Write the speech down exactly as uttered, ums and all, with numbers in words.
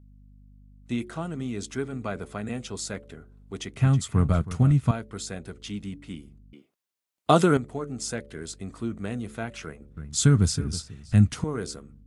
The economy is driven by the financial sector, which accounts for about twenty-five percent of G D P. Other important sectors include manufacturing, services, and tourism,